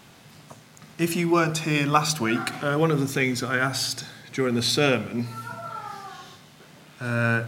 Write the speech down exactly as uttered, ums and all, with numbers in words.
If you weren't here last week, uh, one of the things I asked during the sermon uh,